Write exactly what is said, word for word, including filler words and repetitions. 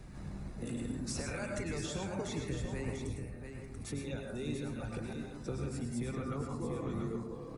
Eh, cerrate los ojos y te despediste. Sí, de ella más que nada. Entonces, si cierro el ojo,